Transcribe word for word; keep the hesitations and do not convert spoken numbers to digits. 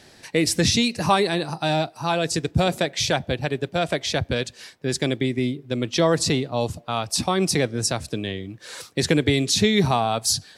It's the sheet hi- uh, highlighted the perfect shepherd, headed the perfect shepherd, that is going to be the, the majority of our time together this afternoon. It's going to be in two halves.